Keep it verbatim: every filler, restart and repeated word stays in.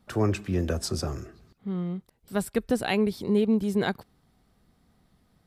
Faktoren spielen da zusammen. Hm. Was gibt es eigentlich neben diesen